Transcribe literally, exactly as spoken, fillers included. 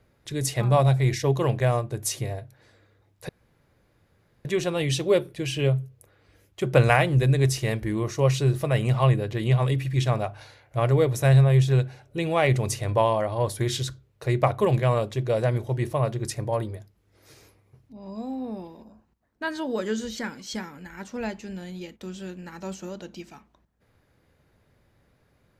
这个钱包它可以收各种各样的钱，就相当于是 Web， 就是就本来你的那个钱，比如说是放在银行里的，这银行的 A P P 上的，然后这 Web 三相当于是另外一种钱包，然后随时可以把各种各样的这个加密货币放到这个钱包里面。哦，但是我就是想想拿出来就能，也都是拿到所有的地方。